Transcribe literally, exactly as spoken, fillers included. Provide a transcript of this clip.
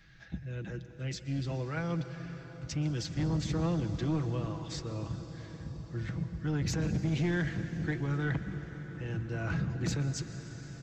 and had nice views all around. The team is feeling strong and doing well, so we're really excited to be here. Great weather, and uh, we'll be sending some